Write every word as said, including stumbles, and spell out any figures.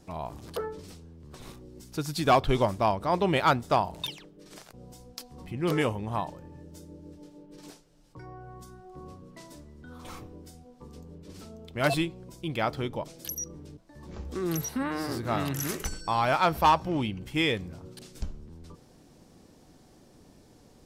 哦，这次记得要推广到，刚刚都没按到，评论没有很好哎。没关系，硬给他推广。嗯哼，试试看啊！嗯、啊，要按发布影片啊。